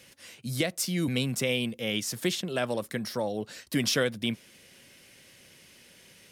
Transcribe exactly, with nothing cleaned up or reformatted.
yet you maintain a sufficient level of control to ensure that the